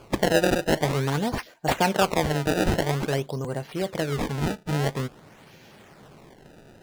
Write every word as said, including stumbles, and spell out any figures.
Les obres animades estan representats per exemple a iconografia tradicional en llatí.